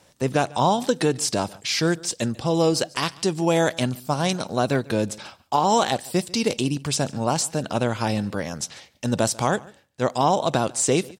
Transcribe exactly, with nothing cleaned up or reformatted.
They've got all the good stuff, shirts and polos, activewear, and fine leather goods, all at fifty to eighty percent less than other high-end brands. And the best part? They're all about safe,